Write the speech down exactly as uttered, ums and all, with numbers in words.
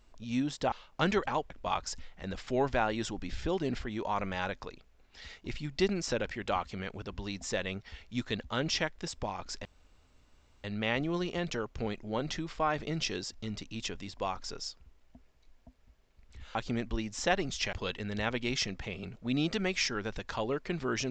use under Outback box, and the four values will be filled in for you automatically. If you didn't set up your document with a bleed setting, you can uncheck this box and manually enter zero point one two five inches into each of these boxes. Document bleed settings check put in the navigation pane, we need to make sure that the color conversion